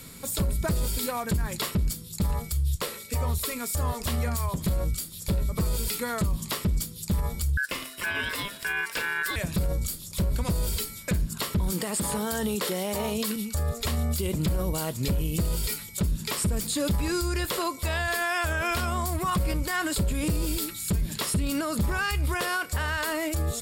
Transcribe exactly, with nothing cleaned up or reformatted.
What's so special for y'all tonight? He gonna sing a song for y'all about this girl. Yeah, come on. On that sunny day, didn't know I'd meet such a beautiful girl walking down the street. Seen those bright brown eyes